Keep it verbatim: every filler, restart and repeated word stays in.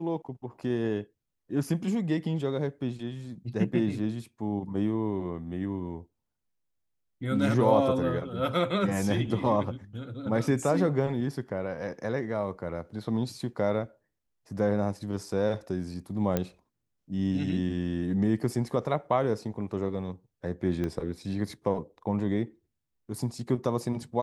louco, porque eu sempre julguei quem joga R P G, de- R P G de, tipo, meio, meio Meu idiota, tá ligado? nerdola. É, nerdola. Sim. Mas você tá Sim. jogando isso, cara, é, é legal, cara. Principalmente se o cara se der as narrativas certas e tudo mais. Uhum. E meio que eu sinto que eu atrapalho, assim, quando eu tô jogando R P G, sabe? Esses dias, tipo, quando eu joguei, eu senti que eu tava sendo, tipo,